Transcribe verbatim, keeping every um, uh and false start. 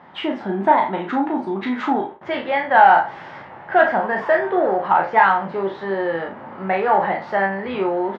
却存在美中不足之处。这边的课程的深度好像就是没有很深，例如